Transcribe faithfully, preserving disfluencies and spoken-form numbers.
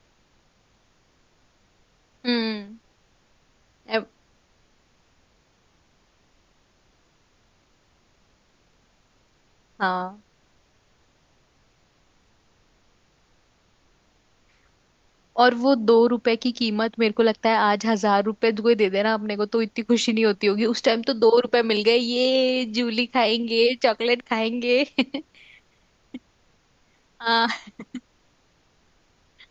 हम्म। अब हाँ। और वो दो रुपए की कीमत मेरे को लगता है आज हजार रुपए कोई दे देना अपने को तो इतनी खुशी नहीं होती होगी, उस टाइम तो दो रुपए मिल गए, ये जूली खाएंगे, चॉकलेट खाएंगे। हाँ।